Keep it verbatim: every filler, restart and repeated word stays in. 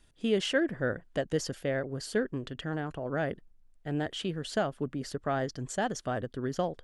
He assured her that this affair was certain to turn out all right, and that she herself would be surprised and satisfied at the result.